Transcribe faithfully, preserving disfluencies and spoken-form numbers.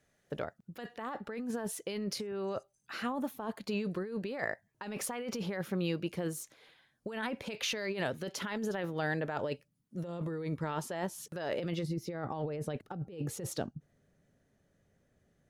the door. But that brings us into how the fuck do you brew beer? I'm excited to hear from you because when I picture, you know, the times that I've learned about like the brewing process, the images you see are always like a big system.